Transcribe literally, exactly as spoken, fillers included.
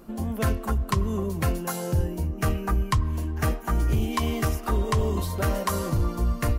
Waktuku mulai hati isku baru